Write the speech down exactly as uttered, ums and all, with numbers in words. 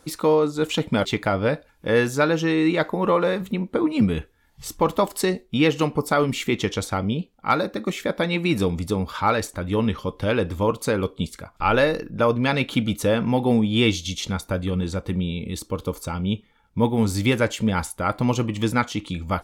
Zjawisko ze wszechmiar ciekawe, zależy jaką rolę w nim pełnimy. Sportowcy jeżdżą po całym świecie czasami, ale tego świata nie widzą. Widzą hale, stadiony, hotele, dworce, lotniska. Ale dla odmiany kibice mogą jeździć na stadiony za tymi sportowcami, mogą zwiedzać miasta, to może być wyznacznik ich wakacji.